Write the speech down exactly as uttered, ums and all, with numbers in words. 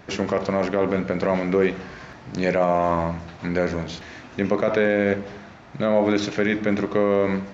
Și un cartonaș galben pentru amândoi era îndeajuns. Din păcate, noi am avut de suferit pentru că